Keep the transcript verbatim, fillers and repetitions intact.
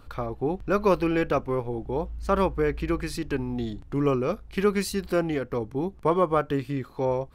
ขาโคแล้วก็ตุเลตับเปโฮโกซาทอเปคิโรคิซิตันนีดูลอลคิโรคิซิตันนีอตอบูบาบาบาเตฮีคอ